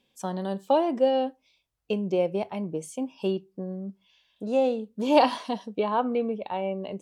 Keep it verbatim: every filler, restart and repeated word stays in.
zu einer neuen Folge, in der wir ein bisschen haten. Yay! Ja, wir haben nämlich ein